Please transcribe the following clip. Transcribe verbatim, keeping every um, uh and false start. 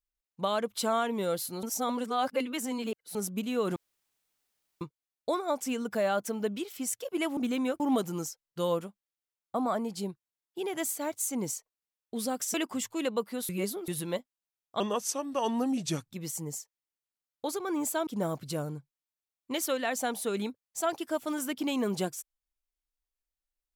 Bağırıp çağırmıyorsunuz, samrılah kalbezeniyorsunuz biliyorum. on altı yıllık hayatımda bir fiske bile bilemiyor vurmadınız, doğru. Ama anneciğim, yine de sertsiniz. Uzak böyle kuşkuyla bakıyorsunuz yüzüme. Anlatsam da anlamayacak gibisiniz. O zaman insan ki ne yapacağını. Ne söylersem söyleyeyim, sanki kafanızdakine inanacaksın.